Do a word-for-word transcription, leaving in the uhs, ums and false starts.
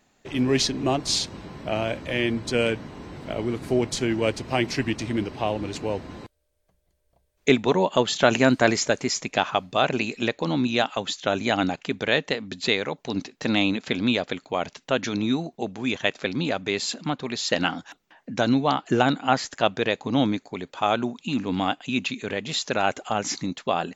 In recent months, uh, and uh, uh, we look forward to, uh, to paying tribute to him in the Parliament as well. Il-Buro Awstraljan tal-Istatistika ħabbar li l-ekonomija Awstraljana kibret b'żero punt tnejn fil-mija fil-kwart ta' Ġunju u b'wieħed fil-mija biss matul is-sena. Dan huwa l-anqas tkabbir ekonomiku li bħalu ilu ma jiġi rreġistrat għal snin twal.